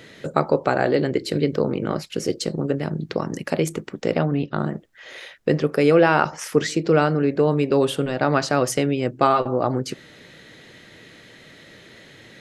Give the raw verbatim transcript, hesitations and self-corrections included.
Să fac o paralelă în decembrie două mii nouăsprezece, mă gândeam, Doamne, care este puterea unui an? Pentru că eu la sfârșitul anului două mii douăzeci și unu eram așa o semi-epavă, am muncit